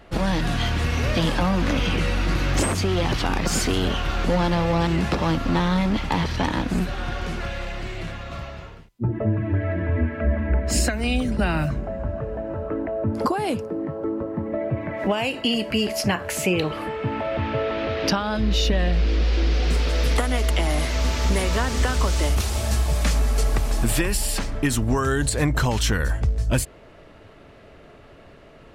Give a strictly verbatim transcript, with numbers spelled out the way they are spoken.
One, the only C F R C one oh one point nine F M. Sunny La. Quay. Y E Beats Naxil. Tanshe. Danet e. Negad Dakote. This is Words and Culture.